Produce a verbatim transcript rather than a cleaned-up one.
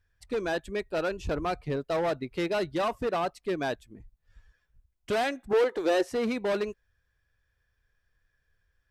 के मैच में करण शर्मा खेलता हुआ दिखेगा या फिर आज के मैच में ट्रेंट बोल्ट वैसे ही बॉलिंग